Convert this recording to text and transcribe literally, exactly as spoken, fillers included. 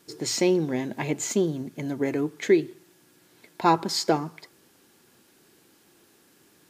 the same wren I had seen in the red oak tree. Papa stopped